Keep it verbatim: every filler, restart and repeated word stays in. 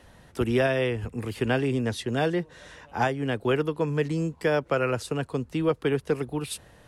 Autoridades regionales y nacionales, hay un acuerdo con Melinca para las zonas contiguas, pero este recurso